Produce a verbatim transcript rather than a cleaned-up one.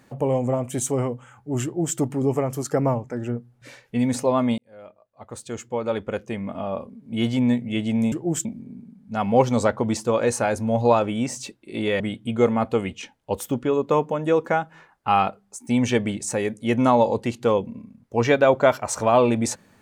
Napoleon v rámci svojho už ústupu do Francúzska mal. Takže... Inými slovami, ako ste už povedali predtým, jediný, jediný na možnosť, ako by z toho es a es mohla výjsť, je, by Igor Matovič odstúpil do toho pondelka a s tým, že by sa jednalo o týchto požiadavkách a schválili by sa